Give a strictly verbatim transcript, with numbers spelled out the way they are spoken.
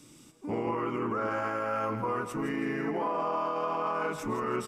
O'er the ramparts we watch were